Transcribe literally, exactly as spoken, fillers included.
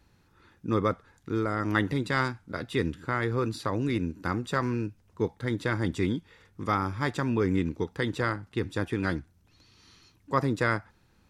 Nổi bật là ngành thanh tra đã triển khai hơn sáu nghìn tám trăm cuộc thanh tra hành chính và hai trăm mười nghìn cuộc thanh tra kiểm tra chuyên ngành. Qua thanh tra,